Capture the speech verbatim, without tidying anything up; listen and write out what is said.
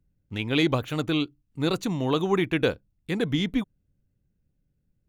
നിങ്ങൾ ഈ ഭക്ഷണത്തിൽ നിറച്ചും മുളകുപൊടി ഇട്ടിട്ട് എന്റെ ബി.പി